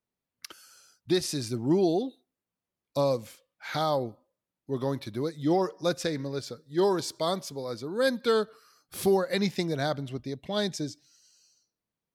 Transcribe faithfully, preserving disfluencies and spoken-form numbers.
this is the rule of how we're going to do it. You're, let's say, Melissa, you're responsible as a renter for anything that happens with the appliances.